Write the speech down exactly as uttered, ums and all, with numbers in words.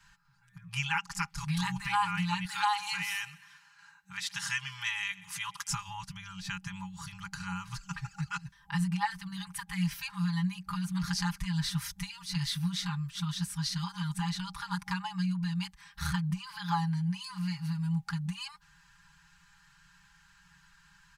גלעד קצת טרוט עיניי, אני חייב לציין. ושתיכם עם גופיות קצרות בגלל שאתם עורכים לקרב. אז גלעד, אתם נראים קצת עייפים, אבל אני כל הזמן חשבתי על השופטים שישבו שם שלוש עשרה שעות, ואני רוצה לשאול אתכם עד כמה הם היו באמת חדים ורעננים ו- וממוקדים.